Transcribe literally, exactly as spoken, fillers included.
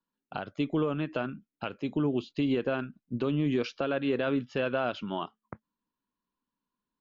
Artikulu honetan, artikulu guztietan, doinu jostalari erabiltzea da asmoa.